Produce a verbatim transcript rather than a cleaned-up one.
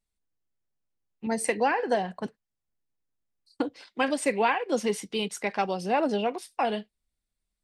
Mas você guarda? Quan Mas você guarda os recipientes que acabam as velas? Eu jogo fora.